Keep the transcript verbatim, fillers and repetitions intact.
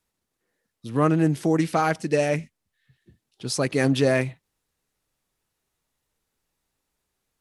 Was running in forty-five today, just like M J.